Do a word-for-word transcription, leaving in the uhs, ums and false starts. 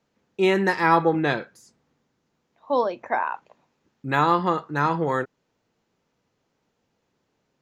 in the album notes. Holy crap. Niall, Niall Horan.